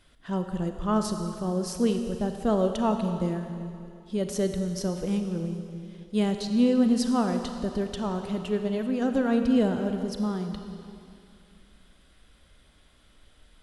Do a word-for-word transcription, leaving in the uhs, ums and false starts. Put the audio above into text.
How could I possibly fall asleep with that fellow talking there? He had said to himself angrily, yet knew in his heart that their talk had driven every other idea out of his mind.